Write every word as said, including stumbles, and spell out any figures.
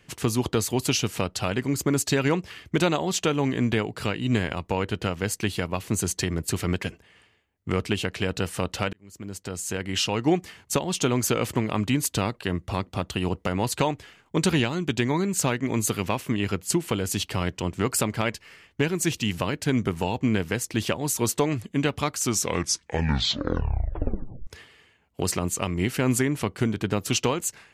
versucht das russische Verteidigungsministerium mit einer Ausstellung in der Ukraine erbeuteter westlicher Waffensysteme zu vermitteln. Wörtlich erklärte Verteidigungsminister Sergei Shoigu zur Ausstellungseröffnung am Dienstag im Park Patriot bei Moskau: Unter realen Bedingungen zeigen unsere Waffen ihre Zuverlässigkeit und Wirksamkeit, während sich die weithin beworbene westliche Ausrüstung in der Praxis als alles. Russlands Armeefernsehen verkündete dazu stolz: